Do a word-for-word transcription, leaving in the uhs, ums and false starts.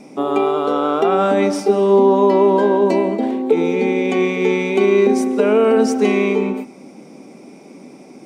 My soul is thirsting